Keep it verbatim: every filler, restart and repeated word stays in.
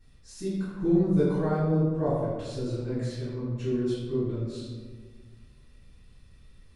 Seek whom the crime will profit, says an axiom of jurisprudence.